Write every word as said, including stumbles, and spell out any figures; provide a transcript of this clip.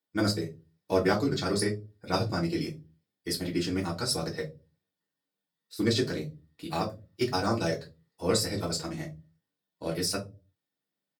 नमस्ते और व्याकुल विचारों से राहत पाने के लिए इस मेडिटेशन में आपका स्वागत है। सुनिश्चित करें कि आप एक आरामदायक और सहज अवस्था में हैं और इस सब